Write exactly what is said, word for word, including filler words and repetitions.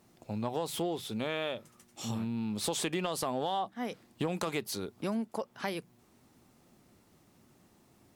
長そうですね、はい、うんそしてりなさんはよんかげつ、はい、よんこはい